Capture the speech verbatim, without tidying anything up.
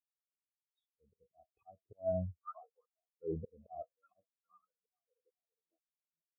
about pipeline, a little bit about